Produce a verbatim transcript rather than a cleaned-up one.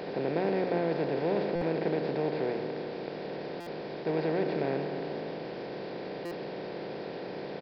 and the man who marries a divorced woman commits adultery. There was a rich man